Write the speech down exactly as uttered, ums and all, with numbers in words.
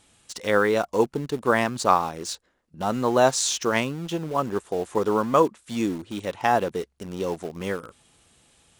area opened to Graham's eyes, none the less strange and wonderful for the remote view he had had of it in the oval mirror.